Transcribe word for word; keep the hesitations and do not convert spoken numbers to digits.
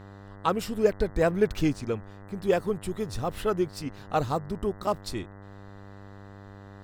আমি শুধু একটা ট্যাবলেট খেয়েছিলাম, কিন্তু এখন চোখে ঝাপসা দেখছি আর হাত দুটোও কাঁপছে।